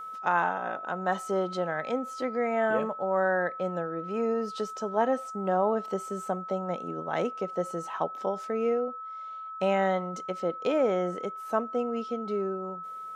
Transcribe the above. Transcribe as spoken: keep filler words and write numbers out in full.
uh, a message in our Instagram yeah. or in the reviews, just to let us know if this is something that you like, if this is helpful for you. And if it is, it's something we can do